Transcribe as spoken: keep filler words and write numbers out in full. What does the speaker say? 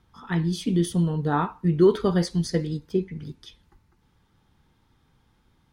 À l'issue de son mandat, eut d'autres responsabilités publiques.